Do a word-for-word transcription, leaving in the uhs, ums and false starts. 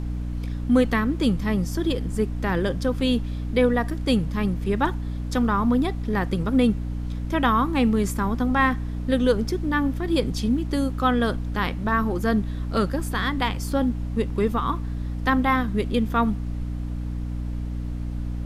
mười tám tỉnh thành xuất hiện dịch tả lợn châu Phi đều là các tỉnh thành phía Bắc, trong đó mới nhất là tỉnh Bắc Ninh. Theo đó, ngày mười sáu tháng ba, lực lượng chức năng phát hiện chín mươi tư con lợn tại ba hộ dân ở các xã Đại Xuân, huyện Quế Võ, Tam Đa, huyện Yên Phong,